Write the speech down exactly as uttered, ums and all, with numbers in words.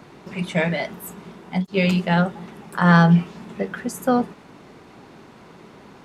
picture of it. And here you go, um, the crystal